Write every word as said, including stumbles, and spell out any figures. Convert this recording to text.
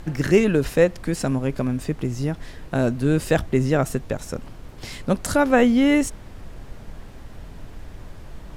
malgré le fait que ça m'aurait quand même fait plaisir euh, de faire plaisir à cette personne. Donc travailler